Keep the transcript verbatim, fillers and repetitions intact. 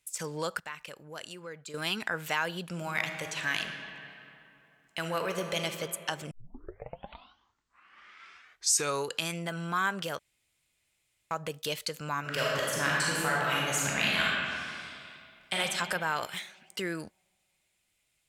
to look back at what you were doing or valued more at the time? And what were the benefits of? So in the mom guilt, called The Gift of Mom Guilt, that's not too far behind this one right now. And I talk about through